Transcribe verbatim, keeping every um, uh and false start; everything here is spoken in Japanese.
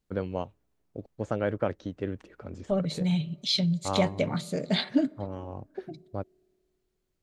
でもまあ、お子さんがいるから聞いてるっていう感じですそうですかね。ね。一緒に付き合ってあます。あ、ああ、まあ、